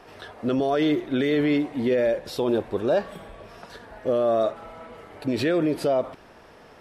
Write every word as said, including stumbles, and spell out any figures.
Na moji levi je Sonja Purle, književnica,